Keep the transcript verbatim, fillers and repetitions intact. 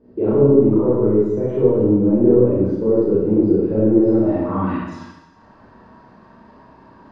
Yahoo incorporates sexual innuendo and explores the themes of feminism and romance.